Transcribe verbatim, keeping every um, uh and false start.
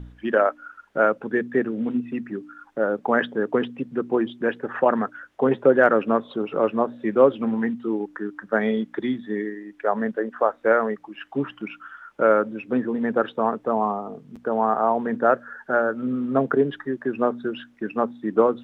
virá uh, poder ter o município uh, com, esta, com este tipo de apoios, desta forma, com este olhar aos nossos, aos nossos idosos, no momento que, que vem crise e que aumenta a inflação e que os custos Uh, dos bens alimentares estão, estão, a, estão a aumentar, uh, não queremos que, que, os nossos, que os nossos idosos